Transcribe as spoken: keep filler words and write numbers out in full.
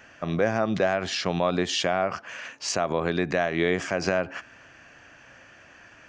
پنبه هم در شمال شرق سواحل دریای خزر